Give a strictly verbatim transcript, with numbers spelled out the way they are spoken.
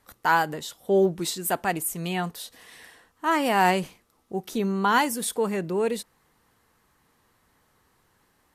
furtadas, roubos, desaparecimentos. Ai, ai, o que mais os corredores